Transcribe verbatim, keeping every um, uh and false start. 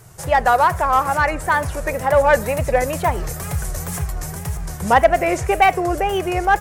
किया दावा, कहा हमारी सांस्कृतिक धरोहर जीवित रहनी चाहिए। मध्य प्रदेश के बैतूल में ईवीएम